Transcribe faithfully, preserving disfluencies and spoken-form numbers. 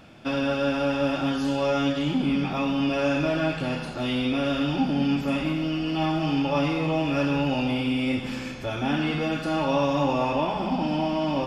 أزواجهم أو ما ملكت أيمانهم فإنهم غير ملومين فمن ابتغى وراء